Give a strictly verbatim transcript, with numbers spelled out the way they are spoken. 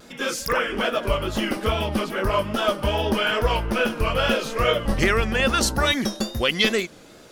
This spring we're the plumbers you call, cause we're on the ball, we're Auckland Plumbers Road. Here and there this spring, when you need